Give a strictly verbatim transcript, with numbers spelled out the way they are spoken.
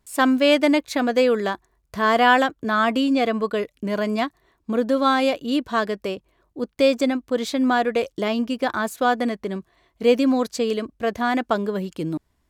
സംവേദനക്ഷമതയുള്ള, ധാരാളം നാഡീഞരമ്പുകൾ നിറഞ്ഞ മൃദുവായ ഈ ഭാഗത്തെ ഉത്തേജനം പുരുഷന്മാരുടെ ലൈംഗിക ആസ്വാദനത്തിനും രതിമൂർച്ഛയിലും പ്രധാന പങ്ക് വഹിക്കുന്നു.